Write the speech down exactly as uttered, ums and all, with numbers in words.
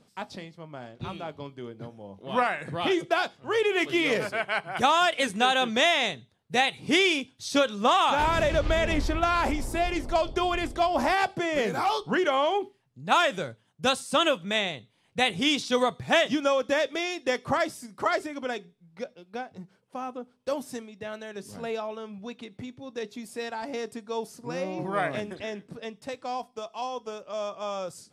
I changed my mind. I'm not going to do it no more. Right. right. He's not. Read it again. God is not a man that he should lie. God ain't a man that he should lie. He said he's going to do it. It's going to happen. Read on. Neither the Son of Man that he should repent. You know what that means? That Christ, Christ ain't going to be like, God, God, Father, don't send me down there to slay right. all them wicked people that you said I had to go slay right. and, and, and take off the all the uh, uh,